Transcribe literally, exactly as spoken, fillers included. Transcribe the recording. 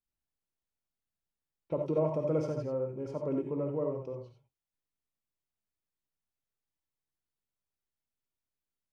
Captura bastante la esencia de, de esa película del juego, entonces.